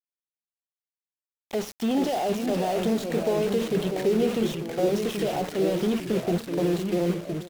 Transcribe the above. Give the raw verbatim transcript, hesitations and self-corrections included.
Es diente als Verwaltungsgebäude für die Königlich Preußische Artillerieprüfungskommission.